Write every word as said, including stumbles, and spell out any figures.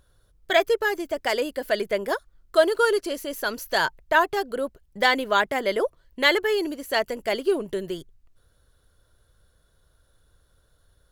ప్రతిపాదిత కలయిక ఫలితంగా, కొనుగోలు చేసే సంస్థ టాటా గ్రూప్ దాని వాటాలలో నలభై ఎనిమిది శాతం కలిగి ఉంటుంది.